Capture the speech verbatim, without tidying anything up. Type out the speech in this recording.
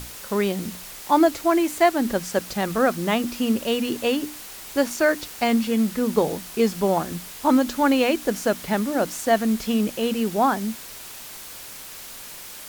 Korean. On the twenty-seventh of September of nineteen eighty-eight, the search engine Google is born. On the twenty-eighth of September of seventeen eighty-one,